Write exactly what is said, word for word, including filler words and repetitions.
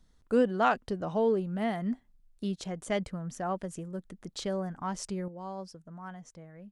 "Good luck to the holy men," each had said to himself as he looked at the chill and austere walls of the monastery.